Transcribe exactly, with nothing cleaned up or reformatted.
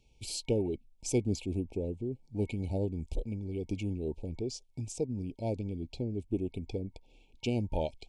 "Stow it," said Mister Hoopdriver, looking hard and threateningly at the junior apprentice, and suddenly adding in a tone of bitter contempt, "Jam pot."